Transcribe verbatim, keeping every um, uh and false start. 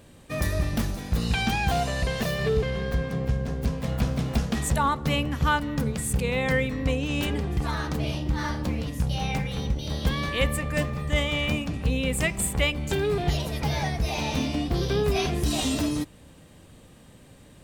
Stomping, hungry, scary, mean. Stomping, hungry, scary, mean. It's a good thing he's extinct.